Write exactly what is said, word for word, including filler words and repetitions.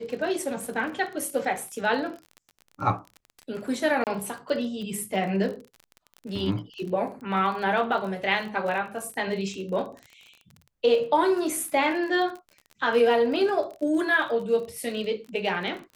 perché poi sono stata anche a questo festival Ah, in cui c'erano un sacco di, di stand di, di mhm. cibo, ma una roba come trenta quaranta stand di cibo, e ogni stand aveva almeno una o due opzioni ve- vegane